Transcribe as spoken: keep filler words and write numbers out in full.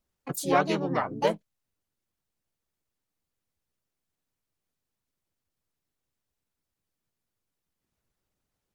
같이 이야기해보면 안 돼?